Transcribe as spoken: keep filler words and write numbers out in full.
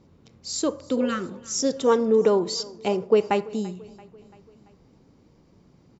Soup tulang, Sichuan noodles, and Kueh Pie Tee.